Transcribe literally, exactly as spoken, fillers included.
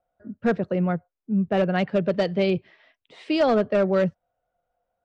perfectly more better than I could, but that they feel that they're worth